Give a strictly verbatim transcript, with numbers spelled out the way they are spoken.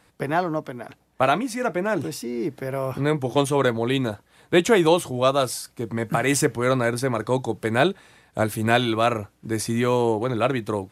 ¿Penal o no penal? Para mí sí era penal. Pues sí, pero... Un empujón sobre Molina. De hecho, hay dos jugadas que me parece pudieron haberse marcado con penal. Al final el V A R decidió, bueno, el árbitro